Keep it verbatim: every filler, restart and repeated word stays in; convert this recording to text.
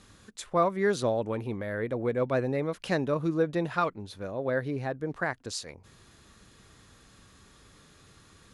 twelve years old when he married a widow by the name of Kendall who lived in Houghtonsville, where he had been practicing.